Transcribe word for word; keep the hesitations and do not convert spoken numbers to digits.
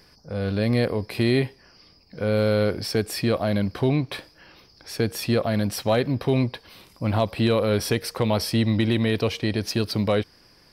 Äh, Länge, okay. Äh, setze hier einen Punkt, setze hier einen zweiten Punkt und habe hier äh, sechs Komma sieben Millimeter, steht jetzt hier zum Beispiel.